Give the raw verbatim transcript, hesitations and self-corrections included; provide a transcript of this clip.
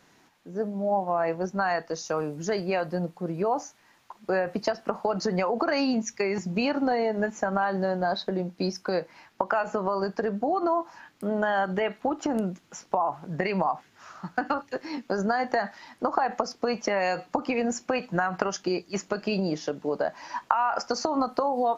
зимова. І ви знаєте, що вже є один курйоз. Під час проходження української збірної національної нашої олімпійської показували трибуну, де Путін спав, дрімав. Ви знаєте, ну хай поспить, поки він спить, нам трошки і спокійніше буде. А стосовно того,